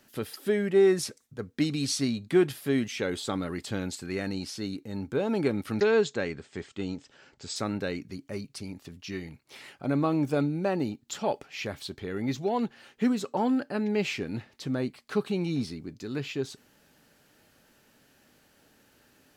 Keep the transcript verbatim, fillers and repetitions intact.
For foodies, the B B C Good Food Show Summer returns to the N E C in Birmingham from Thursday the fifteenth to Sunday the eighteenth of June. And among the many top chefs appearing is one who is on a mission to make cooking easy with delicious